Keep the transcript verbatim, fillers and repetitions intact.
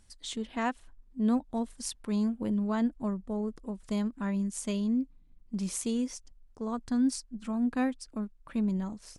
should have no offspring when one or both of them are insane, diseased, gluttons, drunkards, or criminals.